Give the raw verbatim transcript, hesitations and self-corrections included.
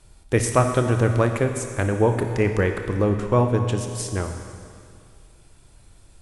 They slept under their blankets and awoke at daybreak below twelve inches of snow.